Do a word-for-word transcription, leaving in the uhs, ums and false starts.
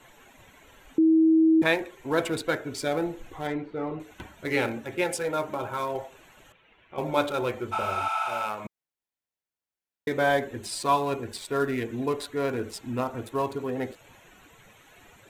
Tank, Retrospective seven, Pinestone. Again, I can't say enough about how how much I like this bag. Um, bag, it's solid, it's sturdy, it looks good, it's not, it's relatively inexpensive.